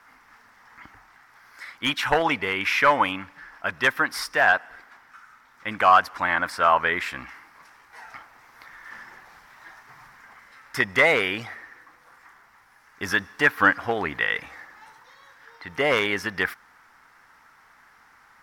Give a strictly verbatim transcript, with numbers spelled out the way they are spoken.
Each holy day showing a different step in God's plan of salvation. Today is a different holy day. Today is a different